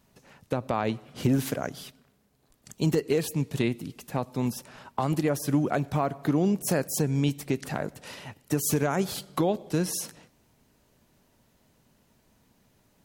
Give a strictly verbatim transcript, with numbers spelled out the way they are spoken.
dabei hilfreich. In der ersten Predigt hat uns Andreas Ruh ein paar Grundsätze mitgeteilt. Das Reich Gottes